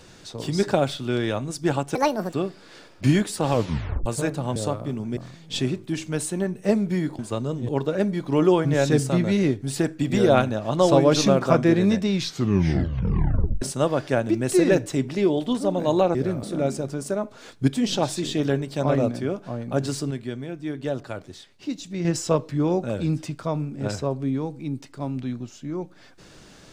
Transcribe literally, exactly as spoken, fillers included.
Kimi karşılıyor yalnız? Bir hatırladı. Büyük sahabe Hazreti Hamza bin Umeyr şehit düşmesinin en büyük Hamza'nın orada en büyük rolü oynayan müsebbibi. insanı. Müsebbibi yani, yani ana savaşın kaderini birine. değiştirir bu. Bak yani Bitti. mesele tebliğ olduğu zaman Allah Resulü Aleyhisselatü Vesselam bütün şahsi şeylerini kenara aynen, atıyor. Aynen. Acısını gömüyor, diyor gel kardeşim. Hiçbir hesap yok, evet. intikam hesabı evet. yok, intikam duygusu yok.